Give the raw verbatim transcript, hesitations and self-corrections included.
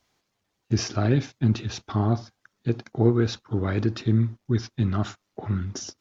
His life and his path had always provided him with enough omens.